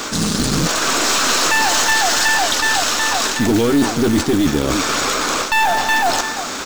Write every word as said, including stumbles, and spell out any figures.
Govori da biste video.